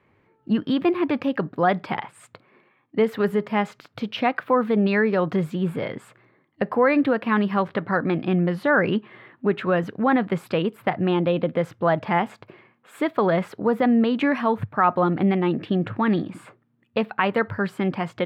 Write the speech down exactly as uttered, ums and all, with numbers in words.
You even had to take a blood test. This was a test to check for venereal diseases. According to a county health department in Missouri, which was one of the states that mandated this blood test, syphilis was a major health problem in the nineteen twenties. If either person tested